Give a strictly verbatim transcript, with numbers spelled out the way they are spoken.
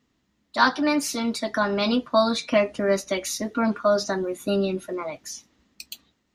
Documents soon took on many Polish characteristics superimposed on Ruthenian phonetics.